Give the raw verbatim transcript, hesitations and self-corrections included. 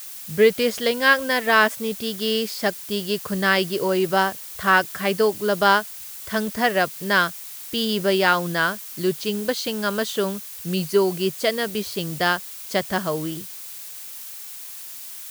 ꯕ꯭ꯔꯤꯇꯤꯁ ꯂꯩꯉꯥꯛꯅ ꯔꯥꯖꯅꯤꯇꯤꯒꯤ ꯁꯛꯇꯤꯒꯤ ꯈꯨꯟꯅꯥꯏꯒꯤ ꯑꯣꯏꯕ ꯊꯥꯛ ꯈꯥꯏꯗꯣꯛꯂꯕ ꯊꯪꯊꯔꯞꯅ ꯄꯤꯕ ꯌꯥꯎꯅ ꯂꯨꯆꯤꯡꯕꯁꯤꯡ ꯑꯃꯁꯨꯡ ꯃꯤꯖꯣꯒꯤ ꯆꯠꯅꯕꯤꯁꯤꯡꯗ ꯆꯠꯊꯍꯧꯏ꯫